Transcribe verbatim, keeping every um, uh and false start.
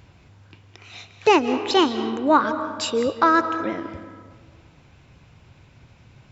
Then Jane walked to Othram.